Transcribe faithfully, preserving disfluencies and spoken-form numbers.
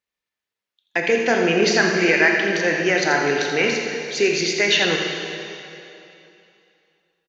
Aquest termini s'ampliarà quinze dies hàbils més si existeixen